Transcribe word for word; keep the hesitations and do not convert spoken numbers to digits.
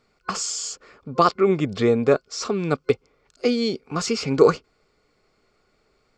ꯑꯁ, ꯕꯥꯊꯔꯨꯝꯒꯤ ꯗ꯭ꯔꯦꯟꯗ ꯁꯝ ꯅꯞꯄꯦ꯫ ꯑꯩ ꯃꯁꯤ ꯁꯦꯡꯗꯣꯛꯑꯣꯏ꯫